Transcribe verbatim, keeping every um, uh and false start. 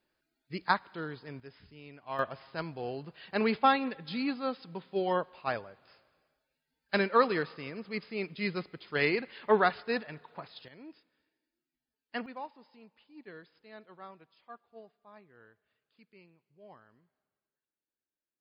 The actors in this scene are assembled, and we find Jesus before Pilate. And in earlier scenes, we've seen Jesus betrayed, arrested, and questioned. And we've also seen Peter stand around a charcoal fire, keeping warm.